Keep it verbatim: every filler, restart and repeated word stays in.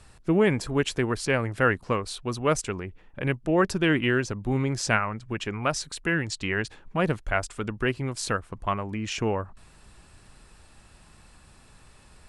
The wind, to which they were sailing very close, was westerly, and it bore to their ears a booming sound which in less experienced ears might have passed for the breaking of surf upon a lee shore.